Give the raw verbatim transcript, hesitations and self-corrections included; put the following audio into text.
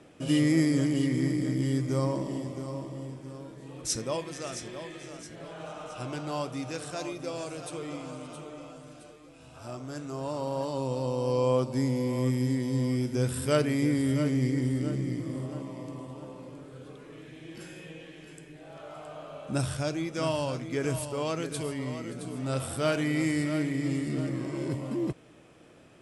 صدا بزن همه نادیده خریدار تویی، همه نادیده خرید نه خریدار گرفتار تویی، نه خرید